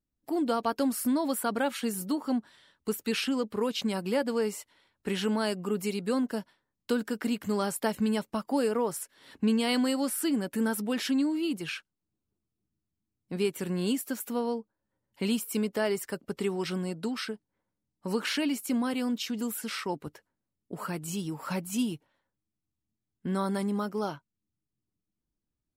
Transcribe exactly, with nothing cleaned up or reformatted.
секунду, а потом, снова собравшись с духом, поспешила прочь, не оглядываясь, прижимая к груди ребенка, только крикнула: «Оставь меня в покое, Рос! Меня и моего сына, ты нас больше не увидишь!» Ветер неистовствовал, листья метались, как потревоженные души. В их шелесте Марион чудился шепот: «Уходи, уходи!» Но она не могла.